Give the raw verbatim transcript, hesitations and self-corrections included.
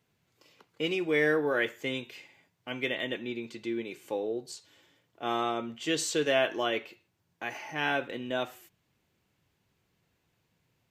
anywhere where I think I'm going to end up needing to do any folds, um, just so that like I have enough